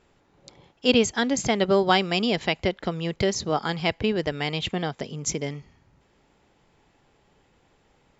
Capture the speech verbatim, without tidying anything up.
it is understandable why many affected commuters were unhappy with the management of the incident